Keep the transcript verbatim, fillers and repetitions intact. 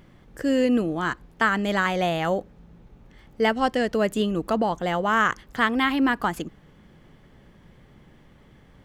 คือหนูอะตามในไลน์แล้วแล้วพอเจอตัวจริงหนูก็บอกแล้วว่าครั้งหน้าให้มาก่อนสิ